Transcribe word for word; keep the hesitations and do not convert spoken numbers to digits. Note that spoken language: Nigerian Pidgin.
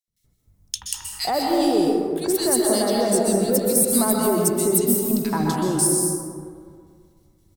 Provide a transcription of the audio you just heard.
Every Christian for Nigeria celebrates Christmas Day with thanksgiving and grace.